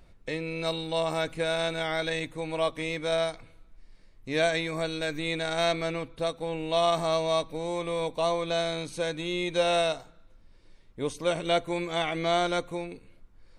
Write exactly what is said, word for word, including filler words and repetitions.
إن الله كان عليكم رقيبا يا أيها الذين آمنوا اتقوا الله وقولوا قولا سديدا يصلح لكم أعمالكم